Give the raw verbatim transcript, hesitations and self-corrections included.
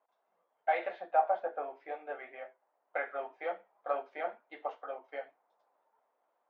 Hay tres etapas de producción de vídeo: preproducción, producción y postproducción.